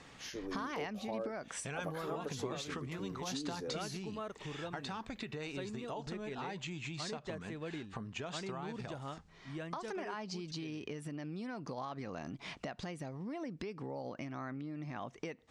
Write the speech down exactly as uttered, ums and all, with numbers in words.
Hi, I'm Judy Brooks. And I'm Roy Walkenhorst from Healing Quest dot T V. Our topic today is the Ultimate I G G supplement from Just Thrive Health. Ultimate I G G is an immunoglobulin that plays a really big role in our immune health. It